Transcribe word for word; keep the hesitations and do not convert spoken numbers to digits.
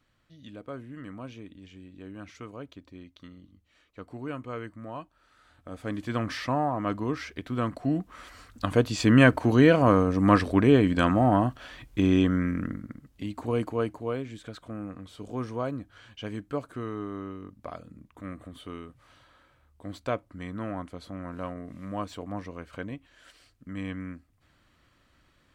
Il l'a pas vu, mais moi, j'ai, j'ai, il y a eu un chevreuil qui, était, qui, qui a couru un peu avec moi. Enfin, il était dans le champ à ma gauche, et tout d'un coup, en fait, il s'est mis à courir. Euh, moi, je roulais, évidemment, hein, et, et il courait, il courait, il courait, jusqu'à ce qu'on on se rejoigne. J'avais peur que, bah, qu'on, qu'on, se, qu'on se tape, mais non, hein, de toute façon, là, on, moi, sûrement, j'aurais freiné. Mais...